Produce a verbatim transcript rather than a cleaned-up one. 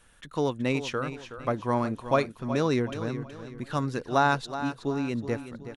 of nature, by growing quite familiar to him, becomes at last equally indifferent.